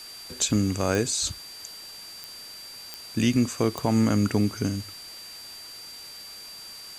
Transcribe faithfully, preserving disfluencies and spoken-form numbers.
Weiß liegen vollkommen im Dunkeln.